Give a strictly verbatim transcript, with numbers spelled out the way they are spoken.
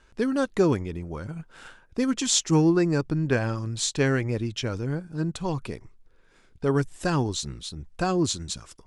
They were not going anywhere. They were just strolling up and down, staring at each other and talking. There were thousands and thousands of them.